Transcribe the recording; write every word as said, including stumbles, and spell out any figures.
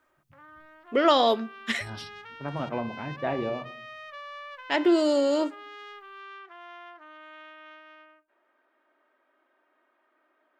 Belum. Nah, kenapa nggak kelompok aja, yo? Aduh.